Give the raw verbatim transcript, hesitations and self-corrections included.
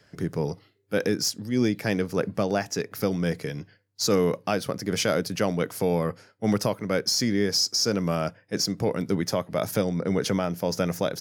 people, but it's really kind of like balletic filmmaking. So I just want to give a shout out to John Wick for, when we're talking about serious cinema, it's important that we talk about a film in which a man falls down a flight of